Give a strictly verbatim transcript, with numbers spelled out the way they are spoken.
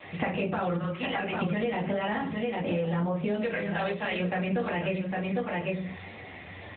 Saquepa ortodoxa. La petición era clara, eh, la moción que presentaba el ayuntamiento, ¿para qué ayuntamiento? ¿Para qué?